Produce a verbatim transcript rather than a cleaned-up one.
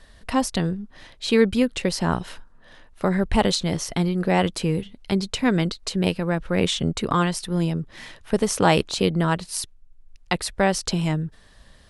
custom, she rebuked herself for her pettishness and ingratitude, and determined to make a reparation to honest William for the slight she had not expressed to him.